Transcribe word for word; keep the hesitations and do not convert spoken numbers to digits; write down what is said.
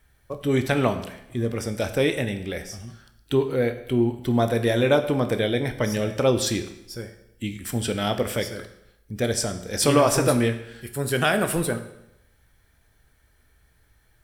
Estuviste en Londres y te presentaste ahí en inglés. Uh-huh. Tu, eh, tu, tu material era tu material en español sí. traducido. Sí. Y funcionaba perfecto. Sí. Interesante. Eso y lo no hace también. Y funcionaba y no funciona.